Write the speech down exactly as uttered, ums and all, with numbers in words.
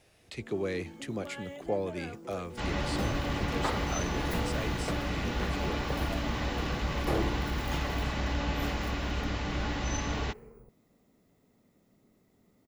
take away too much from the quality of the episode. There's some valuable insights